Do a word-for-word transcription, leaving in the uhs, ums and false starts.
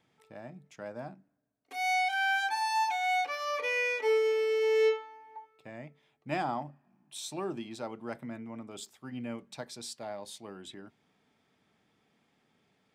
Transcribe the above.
Okay, try that. Okay, now slur these. I would recommend one of those three-note Texas-style slurs here.